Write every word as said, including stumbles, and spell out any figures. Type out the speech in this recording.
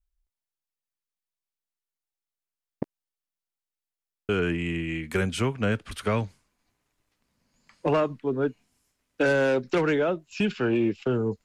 Eh, e grande jogo, não é? De Portugal. Olá, boa noite. Uh, muito obrigado. Sim, foi, foi,